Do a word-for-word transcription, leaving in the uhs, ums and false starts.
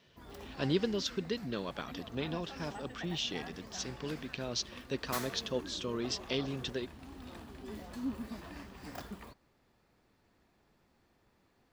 And even those who did know about it may not have appreciated it simply because the comics told stories alien to the